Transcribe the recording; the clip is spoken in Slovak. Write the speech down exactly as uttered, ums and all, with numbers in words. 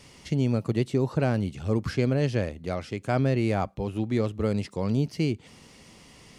Činím ako deti ochrániť hrubšie mreže, ďalšie kamery a po zuby ozbrojení školníci?